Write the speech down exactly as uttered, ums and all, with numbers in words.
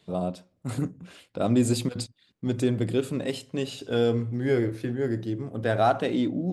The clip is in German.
Rat. Da haben die sich mit, mit den Begriffen echt nicht ähm, Mühe, viel Mühe gegeben. Und der Rat der E U